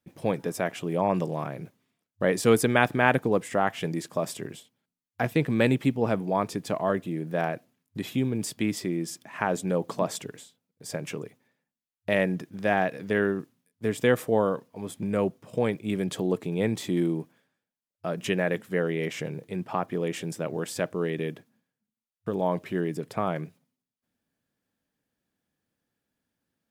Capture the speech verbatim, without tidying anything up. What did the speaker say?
point that's actually on the line, right? So it's a mathematical abstraction, these clusters. I think many people have wanted to argue that the human species has no clusters, essentially, and that there there's therefore almost no point even to looking into uh, genetic variation in populations that were separated for long periods of time.